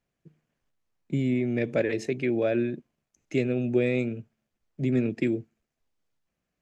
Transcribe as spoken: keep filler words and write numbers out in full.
y me parece que igual tiene un buen diminutivo.